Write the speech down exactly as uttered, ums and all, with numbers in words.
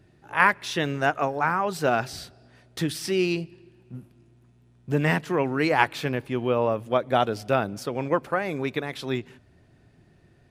action that allows us to see the natural reaction, if you will, of what God has done. So when we're praying, we can actually